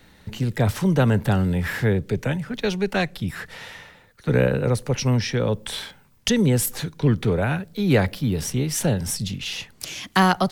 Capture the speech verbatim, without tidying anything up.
kilka fundamentalnych pytań, chociażby takich, które rozpoczną się od czym jest kultura i jaki jest jej sens dziś. A od